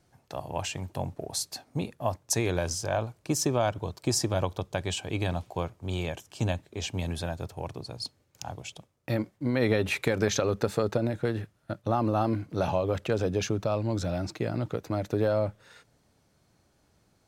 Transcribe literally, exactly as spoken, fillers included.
a Washington Post. Mi a cél ezzel? Kiszivárgott, kiszivárogtatták, és ha igen, akkor miért? Kinek és milyen üzenetet hordoz ez? Ágoston. Én még egy kérdést előtte föltennék, hogy lám-lám lehallgatja az Egyesült Államok Zelenszky elnököt, mert ugye a